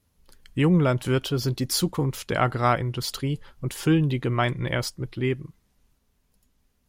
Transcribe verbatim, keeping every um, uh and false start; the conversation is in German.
Junglandwirte sind die Zukunft der Agrarindustrie und füllen die Gemeinden erst mit Leben.